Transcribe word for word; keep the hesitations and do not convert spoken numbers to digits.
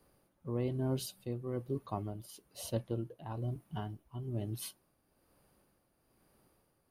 Rayner's favorable comments settled Allen and Unwin's.